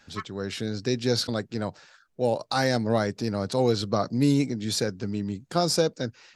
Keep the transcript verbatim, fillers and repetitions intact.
situations. They just like, you know, well, I am right. You know, it's always about me. And you said the me, me concept. And